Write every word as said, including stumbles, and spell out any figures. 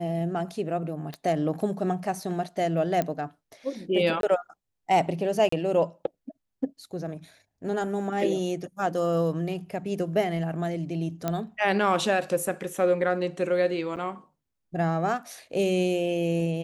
Eh, manchi proprio un martello, comunque mancasse un martello all'epoca, perché Oddio. loro, eh, perché lo sai che loro, scusami, non hanno mai trovato né capito bene l'arma del delitto, no? Eh no, certo, è sempre stato un grande interrogativo, no? Brava. E,